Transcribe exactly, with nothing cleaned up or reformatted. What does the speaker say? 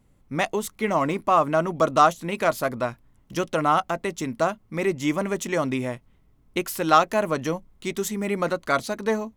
ਮੈਂ ਉਸ ਘਿਣਾਉਣੀ ਭਾਵਨਾ ਨੂੰ ਬਰਦਾਸ਼ਤ ਨਹੀਂ ਕਰ ਸਕਦਾ ਜੋ ਤਣਾਅ ਅਤੇ ਚਿੰਤਾ ਮੇਰੇ ਜੀਵਨ ਵਿੱਚ ਲਿਆਉਂਦੀ ਹੈ। ਇੱਕ ਸਲਾਹਕਾਰ ਵਜੋਂ, ਕੀ ਤੁਸੀਂ ਮੇਰੀ ਮਦਦ ਕਰ ਸਕਦੇ ਹੋ?